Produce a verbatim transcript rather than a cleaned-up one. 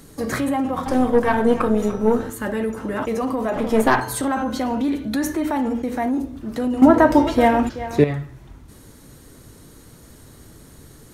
C'est très important, regardez comme il est beau, sa belle couleur. Et donc on va appliquer ça sur la paupière mobile de Stéphanie. Stéphanie, donne-moi ta paupière. Tiens.